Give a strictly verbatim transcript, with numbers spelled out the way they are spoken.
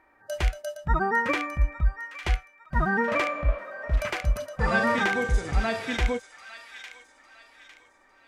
And I feel good, and I feel good.